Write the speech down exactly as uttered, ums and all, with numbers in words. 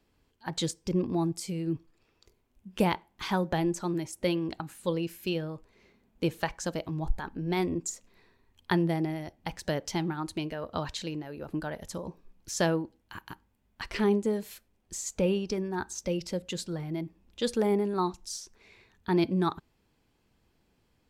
I just didn't want to get hell-bent on this thing and fully feel the effects of it and what that meant. And then an expert turn around to me and go, oh, actually, no, you haven't got it at all. So I, I kind of stayed in that state of just learning, just learning lots and it not.